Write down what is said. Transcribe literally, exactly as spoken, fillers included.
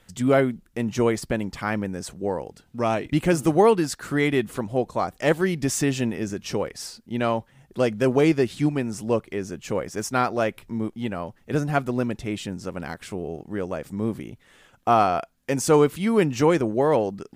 do I enjoy spending time in this world? Right. Because the world is created from whole cloth. Every decision is a choice, you know, like the way the humans look is a choice. It's not like, you know, it doesn't have the limitations of an actual real life movie. Uh, and so if you enjoy the world,